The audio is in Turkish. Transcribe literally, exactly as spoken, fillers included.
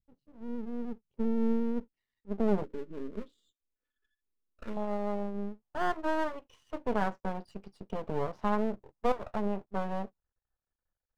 Böyle görüyoruz. Ee, ben ikisi biraz böyle çekici geliyor. Sen de hani böyle